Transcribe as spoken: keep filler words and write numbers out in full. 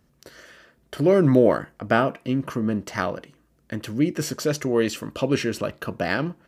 To learn more about incrementality and to read the success stories from publishers like Kabam,